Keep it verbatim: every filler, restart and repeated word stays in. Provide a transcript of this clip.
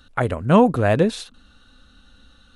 I don't know, Gladys.